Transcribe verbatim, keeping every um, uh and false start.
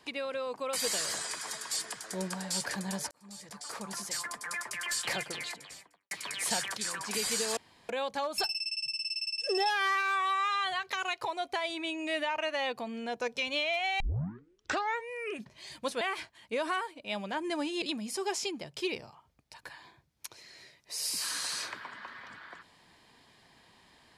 で俺を怒らせたよ。お前は必ずこの手で殺すぜ。覚悟してさっきの一撃で俺を倒さなあ。だからこのタイミング誰だよこんな時に。こんもしもえよはいやもう何でもいい。今忙しいんだよ。切れよ。だから